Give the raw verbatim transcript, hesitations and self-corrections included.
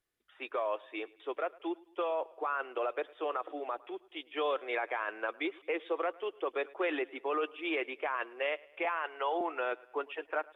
psicosi, soprattutto quando la persona fuma tutti i giorni la cannabis e soprattutto per quelle tipologie di canne che hanno una concentrazione